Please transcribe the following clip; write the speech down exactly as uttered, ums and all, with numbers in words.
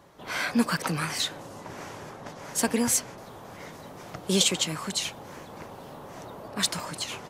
Ну как ты, малыш? Согрелся? Еще чай хочешь? А что хочешь?